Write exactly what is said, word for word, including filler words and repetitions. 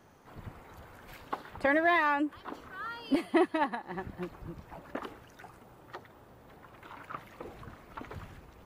Turn around. I'm trying.